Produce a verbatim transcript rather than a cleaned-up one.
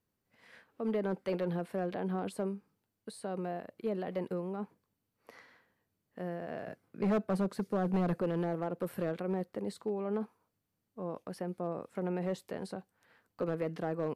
Om det är någonting den här föräldern har som, som uh, gäller den unga. Uh, vi hoppas också på att mer kunna närvara på föräldramöten i skolorna. Och, och sen på, från och med hösten så kommer vi att dra igång